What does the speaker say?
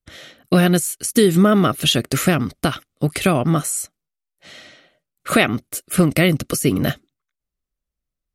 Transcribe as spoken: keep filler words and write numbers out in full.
och hennes styvmamma försökte skämta och kramas. Skämt funkar inte på Signe.